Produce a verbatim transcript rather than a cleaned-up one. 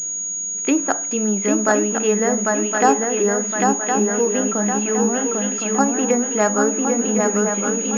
This optimism by retailers dovetails with improving consumer confidence levels in individuals.